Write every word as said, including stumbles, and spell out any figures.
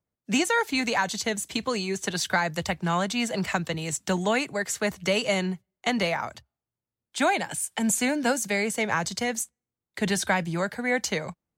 These are a few of the adjectives people use to describe the technologies and companies Deloitte works with day in and day out. Join us, and soon those very same adjectives could describe your career too.